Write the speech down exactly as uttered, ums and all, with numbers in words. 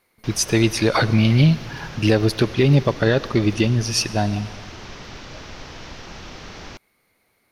представителю Армении для выступления по порядку ведения заседания.